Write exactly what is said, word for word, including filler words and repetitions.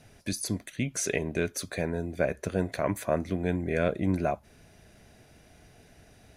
bis zum Kriegsende zu keinen weiteren Kampfhandlungen mehr in Lapp.